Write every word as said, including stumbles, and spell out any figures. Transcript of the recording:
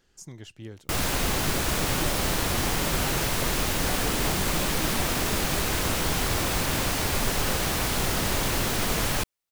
gespielt.